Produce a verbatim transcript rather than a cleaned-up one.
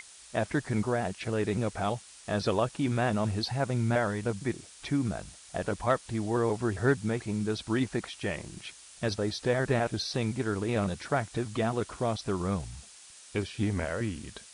After congratulating Apal as a lucky man on his having married a beauty, two men at a party were overheard making this brief exchange as they stared at a singularly unattractive gal across the room. "Is she married?"